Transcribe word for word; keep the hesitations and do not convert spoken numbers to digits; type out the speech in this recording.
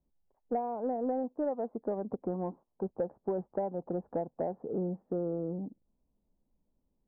La, la, la lectura básicamente que hemos que está expuesta de tres cartas es eh,